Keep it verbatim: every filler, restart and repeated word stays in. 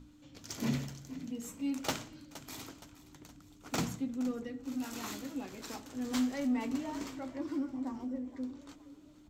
Biscuit বিস্কিটগুলো ওদের খুব লাগে, আমাদেরও লাগে। চপ এই ম্যাগি আর চপের মধ্যে আমাদের একটু